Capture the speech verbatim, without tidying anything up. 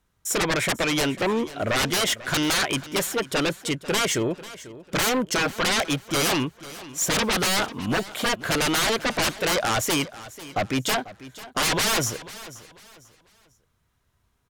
वर्षपर्यन्तं राजेश खन्ना इत्यस्य चलच्चित्रेषु प्रेम चोपड़ा इत्ययं सर्वदा मुख्य खलनायकपात्रे आसीत्, अपि च आवाज़